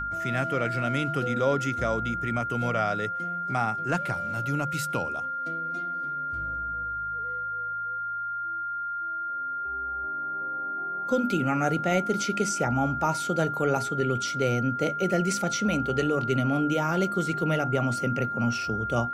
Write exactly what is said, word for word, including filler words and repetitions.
Affinato ragionamento di logica o di primato morale, ma la canna di una pistola. Continuano a ripeterci che siamo a un passo dal collasso dell'Occidente e dal disfacimento dell'ordine mondiale così come l'abbiamo sempre conosciuto.